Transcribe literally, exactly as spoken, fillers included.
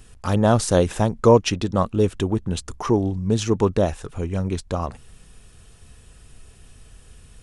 I now say, thank God she did not live to witness the cruel, miserable death of her youngest darling.